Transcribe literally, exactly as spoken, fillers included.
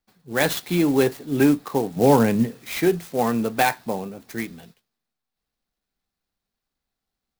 Rescue with leucovorin should form the backbone of treatment.